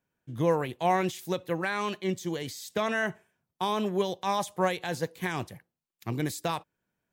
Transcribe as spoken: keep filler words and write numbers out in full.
Guri. Orange flipped around into a stunner on Will Ospreay as a counter. I'm going to stop